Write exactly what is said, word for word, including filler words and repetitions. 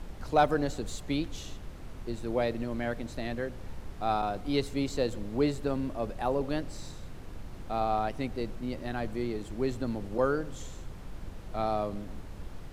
cleverness of speech is the way, the New American Standard. Uh, E S V says wisdom of eloquence. Uh, I think that the N I V is wisdom of words. Um,